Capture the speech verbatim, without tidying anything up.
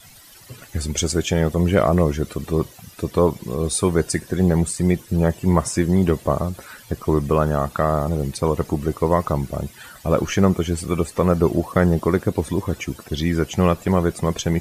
Já jsem přesvědčený o tom, že ano, že toto, toto jsou věci, které nemusí mít nějaký masivní dopad, jako by byla nějaká, já nevím, celorepubliková kampaň, ale už jenom to, že se to dostane do ucha několika posluchačů, kteří začnou nad těma věcma přemýšlet